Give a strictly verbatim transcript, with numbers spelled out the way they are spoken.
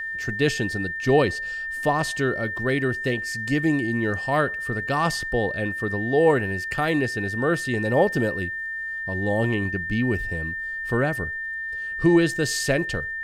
traditions and the joys. Foster a greater thanksgiving in your heart for the gospel and for the Lord and his kindness and his mercy, and then ultimately a longing to be with him forever. Who is the center